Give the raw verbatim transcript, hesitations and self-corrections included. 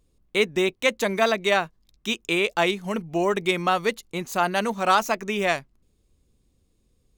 ਇਹ ਦੇਖ ਕੇ ਚੰਗਾ ਲੱਗਿਆ ਕਿ ਏ ਆਈ ਹੁਣ ਬੋਰਡ ਗੇਮਾਂ ਵਿੱਚ ਇਨਸਾਨਾਂ ਨੂੰ ਹਰਾ ਸਕਦੀ ਹੈ।